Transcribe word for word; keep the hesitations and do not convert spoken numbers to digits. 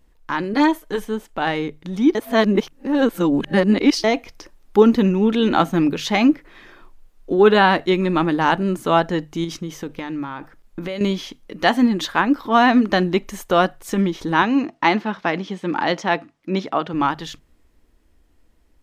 Anders ist es bei Lieder nicht so, denn ich steckt bunte Nudeln aus einem Geschenk oder irgendeine Marmeladensorte, die ich nicht so gern mag. Wenn ich das in den Schrank räume, dann liegt es dort ziemlich lang, einfach weil ich es im Alltag nicht automatisch